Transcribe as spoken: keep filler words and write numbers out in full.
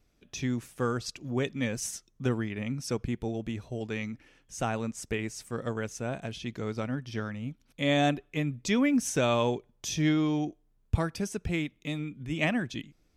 to first witness the reading, so people will be holding silent space for Arissa as she goes on her journey. And in doing so, to participate in the energy